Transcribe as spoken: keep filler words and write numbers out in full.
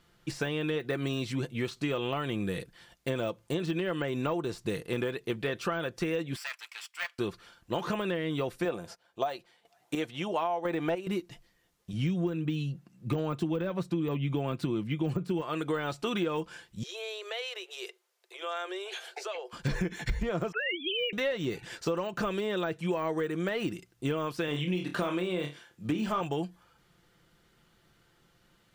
saying that, that means you, you're still learning that. And an engineer may notice that. And that if they're trying to tell you something constructive, don't come in there in your feelings. Like, if you already made it, you wouldn't be going to whatever studio you going to. If you go into an underground studio, you ain't made it yet. You know what I mean? So, you know what I'm saying? You ain't there yet. So don't come in like you already made it. You know what I'm saying? You need to come in, be humble,